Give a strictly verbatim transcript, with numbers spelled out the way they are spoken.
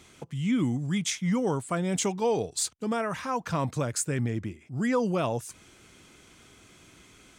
help you reach your financial goals, no matter how complex they may be. Real Wealth